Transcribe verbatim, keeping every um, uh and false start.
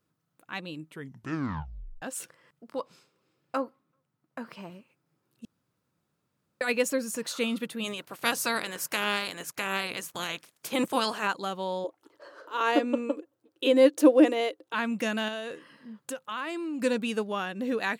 I mean, drink beer. Yes. Well, oh, okay. I guess there's this exchange between the professor and this guy, and this guy is like tinfoil hat level. I'm in it to win it. I'm gonna, I'm gonna be the one who actually